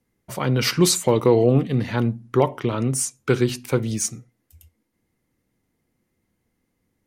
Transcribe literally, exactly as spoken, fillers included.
auf eine Schlussfolgerung in Herrn Bloklands Bericht verwiesen.